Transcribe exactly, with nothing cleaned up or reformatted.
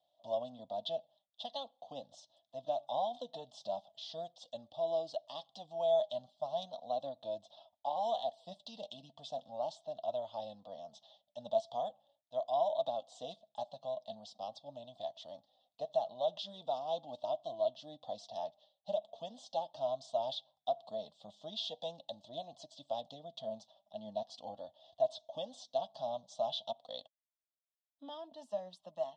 Blowing your budget? Check out Quince. They've got all the good stuff, shirts and polos, activewear, and fine leather goods, all at fifty to eighty percent less than other high-end brands. And the best part? They're all about safe, ethical, and responsible manufacturing. Get that luxury vibe without the luxury price tag. Hit up quince.com slash upgrade for free shipping and three sixty-five day returns on your next order. That's quince.com slash upgrade. Mom deserves the best,